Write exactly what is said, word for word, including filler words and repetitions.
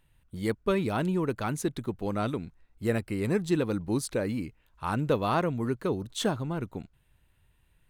எப்ப யானியோட கான்செர்டுக்கு போனாலும் எனக்கு எனர்ஜி லெவல் பூஸ்ட் ஆயி அந்த வாரம் முழுக்க உற்சாகமா இருக்கும்.